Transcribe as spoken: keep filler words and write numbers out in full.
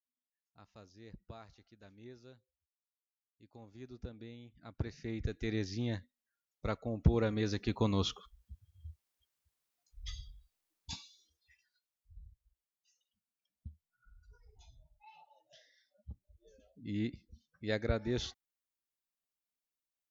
a fazer parte aqui da mesa e convido também a prefeita Terezinha para compor a mesa aqui conosco. E, e agradeço